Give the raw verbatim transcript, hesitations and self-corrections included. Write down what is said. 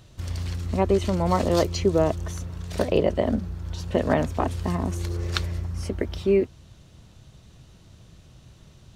I got these from Walmart. They're like two bucks for eight of them. Just put random spots in the house. Super cute.